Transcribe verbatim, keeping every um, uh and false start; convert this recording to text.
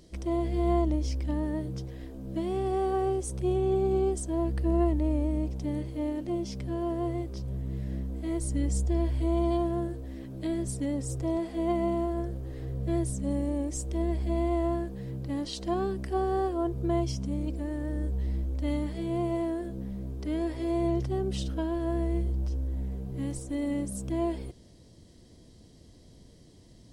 Der Herrlichkeit, wer ist dieser König der Herrlichkeit? Es ist der Herr, es ist der Herr, es ist der Herr, der Starke und Mächtige, der Herr, der Held im Streit. Es ist der Herr.